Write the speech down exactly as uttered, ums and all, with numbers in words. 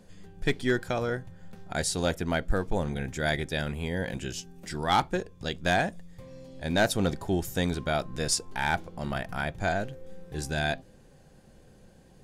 Pick your color. I selected my purple and I'm going to drag it down here and just drop it like that. And that's one of the cool things about this app on my iPad is that